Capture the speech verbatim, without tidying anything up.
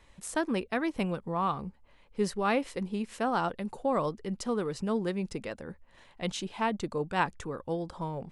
Suddenly, everything went wrong. His wife and he fell out and quarreled until there was no living together, and she had to go back to her old home.